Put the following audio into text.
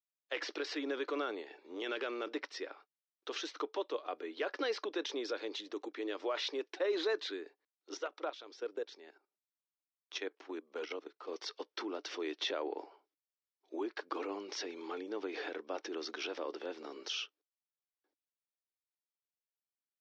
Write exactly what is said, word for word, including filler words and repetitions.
Ekspresyjne wykonanie, nienaganna dykcja. To wszystko po to, aby jak najskuteczniej zachęcić do kupienia właśnie tej rzeczy. Zapraszam serdecznie. Ciepły, beżowy koc otula twoje ciało. Łyk gorącej, malinowej herbaty rozgrzewa od wewnątrz.